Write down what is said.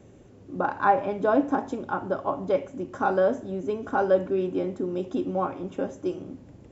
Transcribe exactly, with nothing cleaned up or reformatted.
but I enjoy touching up the objects the colours using colour gradient to make it more interesting